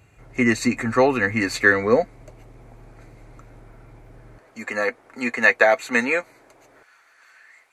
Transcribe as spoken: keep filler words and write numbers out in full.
heated seat controls and your heated steering wheel. You connect, you connect apps menu.